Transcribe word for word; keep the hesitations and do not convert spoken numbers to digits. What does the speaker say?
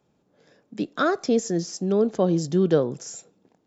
the artist is known for his doodles